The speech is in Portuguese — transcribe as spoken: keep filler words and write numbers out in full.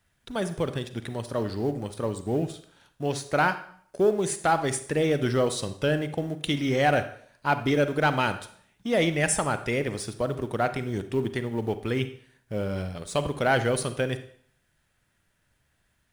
Muito mais importante do que mostrar o jogo, mostrar os gols, mostrar como estava a estreia do Joel Santana e como que ele era à beira do gramado. E aí nessa matéria, vocês podem procurar, tem no YouTube, tem no Globoplay, uh, só procurar Joel Santana